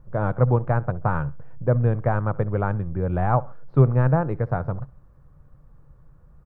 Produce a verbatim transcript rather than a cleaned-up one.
กระบวนการต่างๆดำเนินการมาเป็นเวลาหนึ่งเดือนแล้วส่วนงานด้านเอกสารสำคัญ